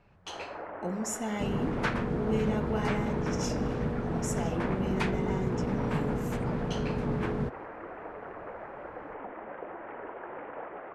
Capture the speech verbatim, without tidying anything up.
Omusaayi gubeera gwa langi ki? Omusaayi gubeera na langi mmyufu.